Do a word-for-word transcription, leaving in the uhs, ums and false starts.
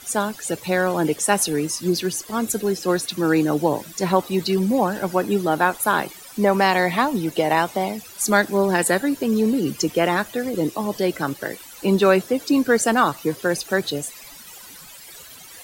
Socks, apparel, and accessories use responsibly sourced merino wool to help you do more of what you love outside. No matter how you get out there, Smartwool has everything you need to get after it in all-day comfort. Enjoy fifteen percent off your first purchase